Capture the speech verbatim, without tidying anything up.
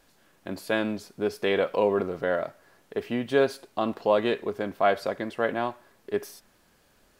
and sends this data over to the Vera. If you just unplug it within five seconds right now, it's